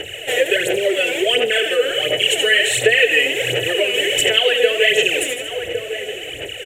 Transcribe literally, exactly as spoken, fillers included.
If there's more than one member of each branch standing, we're going to tally donations.